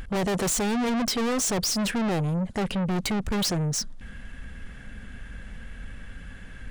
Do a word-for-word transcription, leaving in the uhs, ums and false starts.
Whether the same immaterial substance remaining, there can be two persons.